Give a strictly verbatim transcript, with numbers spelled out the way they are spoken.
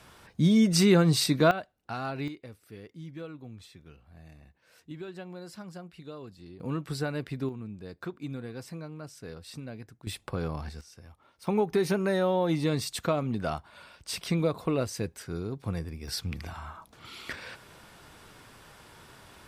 이지현 씨가 알이에프의 이별 공식을. 네. 이별 장면에서 항상 비가 오지. 오늘 부산에 비도 오는데 급 이 노래가 생각났어요. 신나게 듣고 싶어요 하셨어요. 선곡되셨네요. 이지현 씨 축하합니다. 치킨과 콜라 세트 보내드리겠습니다.